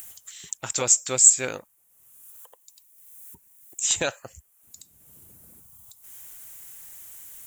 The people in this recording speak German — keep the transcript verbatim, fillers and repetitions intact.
Ach, du hast, du hast ja, ja,